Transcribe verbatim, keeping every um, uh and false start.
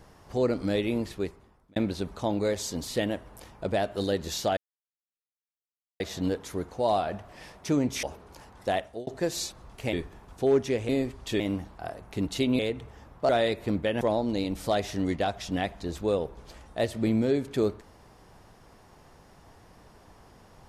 Important meetings with members of Congress and Senate about the legislation that's required to ensure that AUKUS can forge ahead to uh, continue, but Australia can benefit from the Inflation Reduction Act as well as we move to a